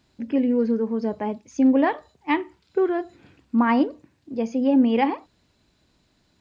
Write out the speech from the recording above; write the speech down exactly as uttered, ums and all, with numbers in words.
के लिए यूज हो जाता है सिंगुलर एंड प्लूरल। माइन जैसे ये मेरा है,